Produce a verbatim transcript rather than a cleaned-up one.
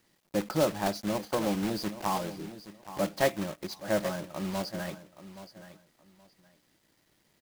The club has no formal music policy, but techno is prevalent on most nights.